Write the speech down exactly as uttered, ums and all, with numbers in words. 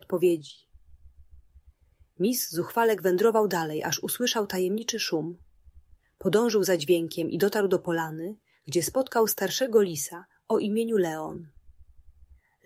odpowiedzi. Miss zuchwalek wędrował dalej, aż usłyszał tajemniczy szum. Podążył za dźwiękiem i dotarł do polany, gdzie spotkał starszego lisa o imieniu Leon.